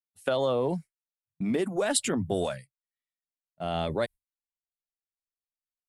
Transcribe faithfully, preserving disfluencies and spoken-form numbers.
fellow Midwestern boy. Uh, right